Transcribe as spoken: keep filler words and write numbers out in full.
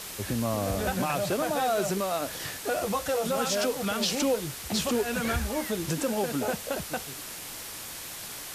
ولكن ما ما عرفتش انا ما زعما باقي راه شفتو شفتو شفتو انا مع مغوفل انت مغوفل